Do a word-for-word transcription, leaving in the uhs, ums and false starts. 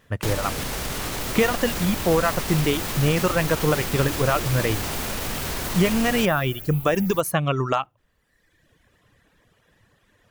കേരളം. കേരളത്തിൽ ഈ പോരാട്ടത്തിന്റെ നേതൃരംഗത്തുള്ള വ്യക്തികളിൽ ഒരാൾ എന്ന നിലയിൽ എങ്ങനെയായിരിക്കും വരും ദിവസങ്ങളിലുള്ള